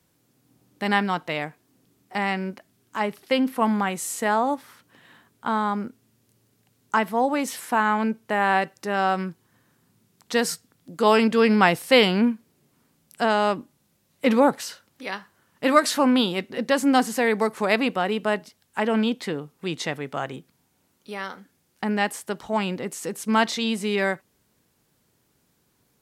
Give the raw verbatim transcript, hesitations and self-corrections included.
then I'm not there. And I think for myself, um, I've always found that um, just going, doing my thing, uh, it works. Yeah. It works for me. It, it doesn't necessarily work for everybody, but I don't need to reach everybody. Yeah. And that's the point. It's it's much easier